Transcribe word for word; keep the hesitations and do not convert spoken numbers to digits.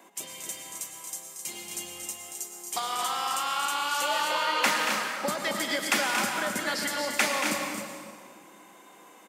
Πότε πήγε φτά, πρέπει να σηκωθώ.